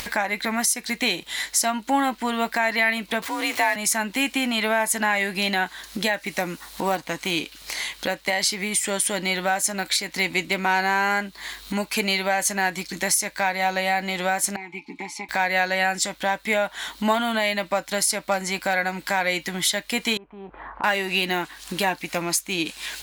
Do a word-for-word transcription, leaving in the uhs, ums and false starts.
कार्यक्रमस्य कृते सम्पूर्णपूर्वकार्याणि प्रपूरितानि सन्ति इति निर्वाचनायोगेन ज्ञापितं वर्तते। प्रत्याशिभिः स्व स्व निर्वाचनक्षेत्रे विद्यमानान् मुख्य निर्वाचनाधिकृतस्य कार्यालयान् निर्वाचनाधिकृतस्य कार्यालयान् च प्राप्य मनोनयनपत्रस्य पञ्जीकरणं कारयितुं शक्यते इति आयोगेन ज्ञापितमस्ति।